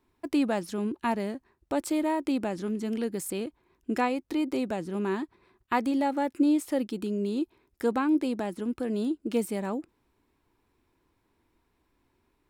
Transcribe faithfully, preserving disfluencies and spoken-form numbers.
दैबाज्रुम आरो पचेरा दैबाज्रुमजों लोगोसे गायत्री दैबाज्रुमा आदिलाबादनि सोरगिदिंनि गोबां दैबाज्रुमफोरनि गेजेराव।